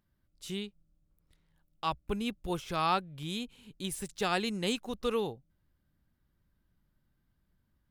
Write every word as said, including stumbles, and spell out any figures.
छी। अपनी पोशाक गी इस चाल्ली नेईं कुतरो।